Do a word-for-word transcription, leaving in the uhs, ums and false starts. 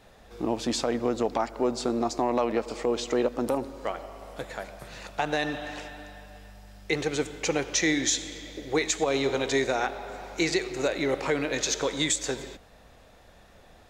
And obviously sidewards or backwards, and that's not allowed. You have to throw it straight up and down. Right, okay. And then, in terms of trying to choose which way you're going to do that, is it that your opponent has just got used to